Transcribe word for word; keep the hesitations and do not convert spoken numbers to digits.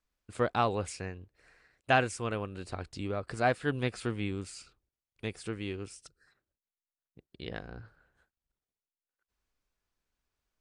for Ellison. That is what I wanted to talk to you about because I've heard mixed reviews. Mixed reviews. Yeah.